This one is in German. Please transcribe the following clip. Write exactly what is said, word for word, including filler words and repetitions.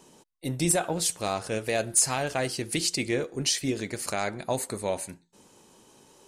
In dieser Aussprache werden zahlreiche wichtige und schwierige Fragen aufgeworfen.